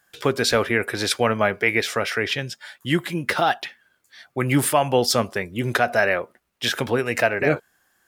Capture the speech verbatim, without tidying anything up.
put this out here because it's one of my biggest frustrations. You can cut when you fumble something. You can cut that out. Just completely cut it yeah. out.